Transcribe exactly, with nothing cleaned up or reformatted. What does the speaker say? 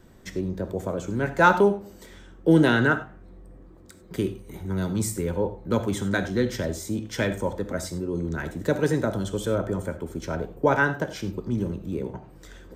che l'Inter può fare sul mercato. Onana, che non è un mistero, dopo i sondaggi del Chelsea c'è il forte pressing dello United, che ha presentato nel scorso anno la prima offerta ufficiale, quarantacinque milioni di euro.